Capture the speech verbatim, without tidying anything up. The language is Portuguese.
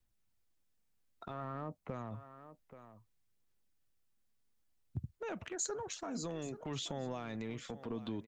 Ah, tá. É, por que você não faz um curso online, um infoproduto?